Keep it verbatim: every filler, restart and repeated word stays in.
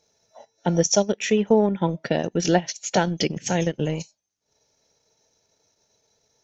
And the solitary horn-honker was left standing silently.